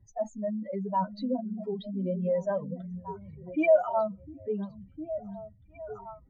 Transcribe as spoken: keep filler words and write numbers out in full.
specimen is about two hundred forty million years old. Here are the